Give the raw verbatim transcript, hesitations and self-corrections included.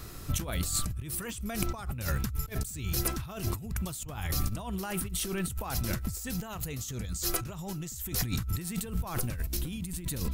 Choice Refreshment Partner Pepsi हर घूंट में swag non life insurance partner Siddharth insurance रहो निस्फिक्री digital partner की डिजिटल